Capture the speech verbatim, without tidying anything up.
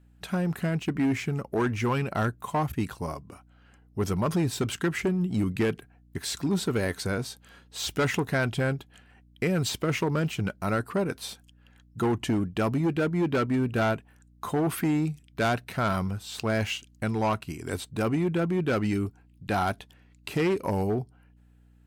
time contribution, or join our coffee club. With a monthly subscription, you get exclusive access, special content, and special mention on our credits. Go to www.ko-fi.com slash Enlawkey. That's www.ko